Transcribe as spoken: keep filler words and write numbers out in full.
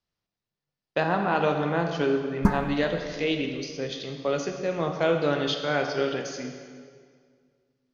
به هم علاقه‌مند شده بودیم، همدیگه رو خیلی دوست داشتیم. خلاصه ترم آخر دانشگاه از راه رسید.